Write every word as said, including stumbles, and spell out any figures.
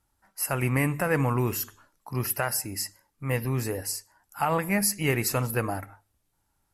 S'alimenta de mol·luscs, crustacis, meduses, algues i eriçons de mar.